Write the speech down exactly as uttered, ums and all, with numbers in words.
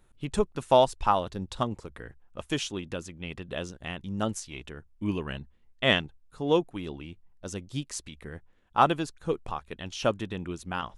He took the false pilot and tongue clicker, officially designated as an enunciator, Ulurin, and, colloquially, as a geek speaker, out of his coat pocket and shoved it into his mouth.